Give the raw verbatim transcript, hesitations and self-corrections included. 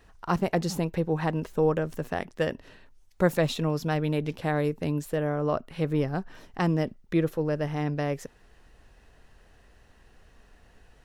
I think I just think people hadn't thought of the fact that professionals maybe need to carry things that are a lot heavier, and that beautiful leather handbags